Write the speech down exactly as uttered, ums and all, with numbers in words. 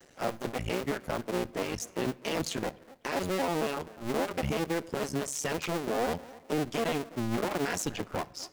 of the behavior company based in Amsterdam. As we all know, your behavior plays an essential role in getting your message across.